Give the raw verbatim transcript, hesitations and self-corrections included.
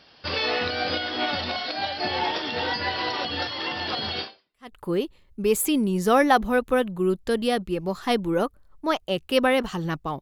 কৈ বেছি নিজৰ লাভৰ ওপৰত গুৰুত্ব দিয়া ব্যৱসায়বোৰক মই একেবাৰে ভাল নাপাওঁ।